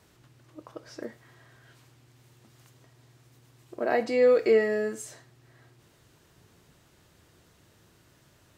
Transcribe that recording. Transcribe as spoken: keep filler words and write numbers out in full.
A little closer. What I do is